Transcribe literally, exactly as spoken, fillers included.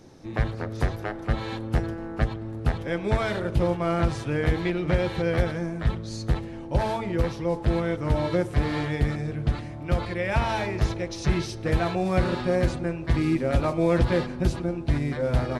He muerto más de mil veces, hoy os lo puedo decir. No creáis que existe la muerte, es mentira, la muerte es mentira. La